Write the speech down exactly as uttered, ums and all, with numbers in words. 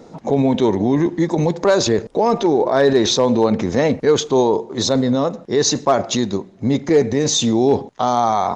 com muito orgulho e com muito prazer. Quanto à eleição do ano que vem, eu estou examinando. Esse partido me credenciou a